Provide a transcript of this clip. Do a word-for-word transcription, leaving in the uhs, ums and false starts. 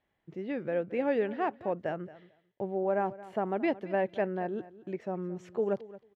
intervjuer. Och det har ju den här podden och vårat samarbete verkligen liksom skolat